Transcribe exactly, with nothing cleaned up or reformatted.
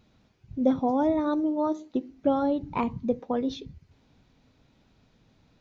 The whole army was deployed at the Polish